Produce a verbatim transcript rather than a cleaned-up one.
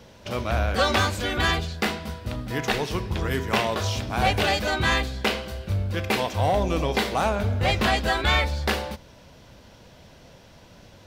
The mash. The Monster Mash. It was a graveyard smash. They played the mash. It caught on in a flash. They played the mash.